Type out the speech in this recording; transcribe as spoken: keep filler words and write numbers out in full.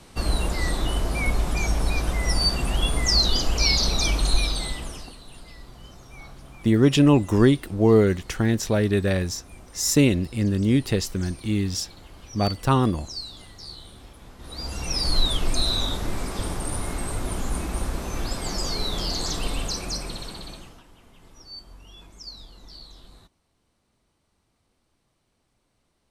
The original Greek word translated as sin in the New Testament is martano.